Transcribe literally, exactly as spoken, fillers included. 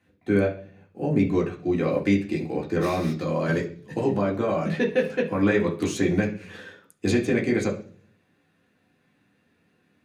Työ oh my god kujaa pitkin kohti rantaa, eli oh my god on leivottu sinne. Ja sitten siinä kirjassa